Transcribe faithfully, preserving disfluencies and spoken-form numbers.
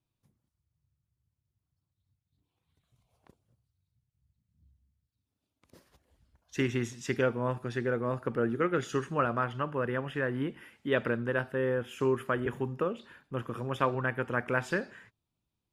Sí, sí, sí sí que lo conozco, sí que lo conozco, pero yo creo que el surf mola más, ¿no? Podríamos ir allí y aprender a hacer surf allí juntos. Nos cogemos alguna que otra clase.